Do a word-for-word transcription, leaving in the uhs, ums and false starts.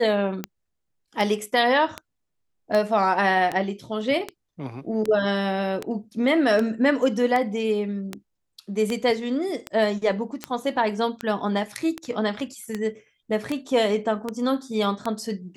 euh, à l'extérieur, euh, enfin à, à l'étranger, Mhm. ou, euh, ou même, euh, même au-delà des, des États-Unis, euh, il y a beaucoup de Français, par exemple, en Afrique. En Afrique, qui se- l'Afrique est un continent qui est en train de se